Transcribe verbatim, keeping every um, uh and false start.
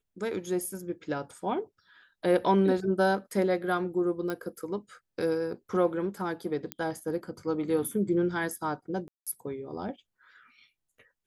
ve ücretsiz bir platform. Ee, onların da Telegram grubuna katılıp e, programı takip edip derslere katılabiliyorsun. Günün her saatinde ders koyuyorlar.